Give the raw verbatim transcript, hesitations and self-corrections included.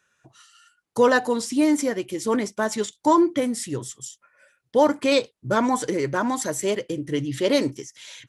con la conciencia de que son espacios contenciosos, porque vamos, eh, vamos a ser entre diferentes.